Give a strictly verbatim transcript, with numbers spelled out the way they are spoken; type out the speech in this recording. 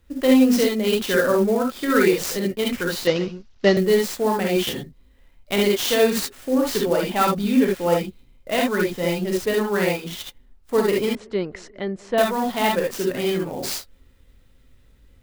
things in nature are more curious and interesting than this formation, and it shows forcibly how beautifully everything has been arranged for the instincts and several habits of animals.